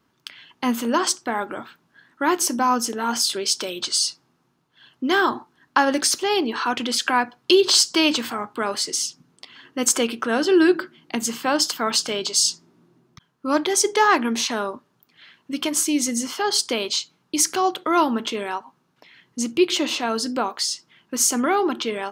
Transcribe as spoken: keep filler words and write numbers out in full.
And the last paragraph writes about the last three stages. Now, I will explain you how to describe each stage of our process. Let's take a closer look at the first four stages. What does the diagram show? We can see that the first stage is called raw material. The picture shows a box with some raw material